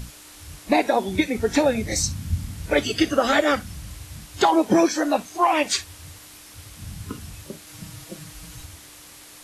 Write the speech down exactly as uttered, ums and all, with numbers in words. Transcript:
Mad Dog will get me for telling you this. But if you get to the hideout, don't approach from the front!